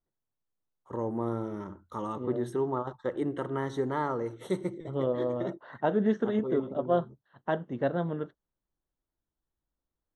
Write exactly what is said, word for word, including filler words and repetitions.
Roma. Kalau aku Iya. justru malah ke Internazionale. Oh, aku justru Aku itu, apa, Inter anti karena menurut